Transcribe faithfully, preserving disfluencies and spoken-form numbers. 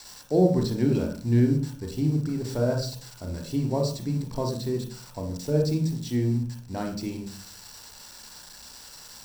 All Britannula knew that he would be the first, and that he was to be deposited on the thirteenth of June, nineteen